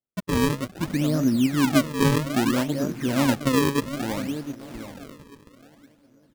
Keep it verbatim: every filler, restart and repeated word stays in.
pour soutenir le niveau d'études de l'orgue durant la période estivale.